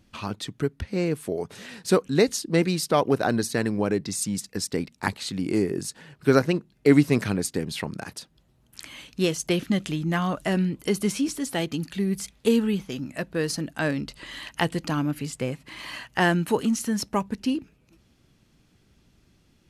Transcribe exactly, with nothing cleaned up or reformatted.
how to prepare for. So let's maybe start with understanding what a deceased estate actually is, because I think everything kind of stems from that. Yes, definitely. Now, um, a deceased estate includes everything a person owned at the time of his death. Um, for instance, property,